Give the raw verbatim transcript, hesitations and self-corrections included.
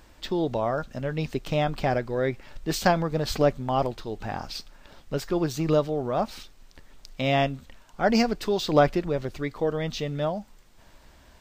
toolbar, and underneath the cam category, this time we're going to select model toolpaths. Let's go with Z-level rough, and I already have a tool selected. We have a three quarter inch end mill.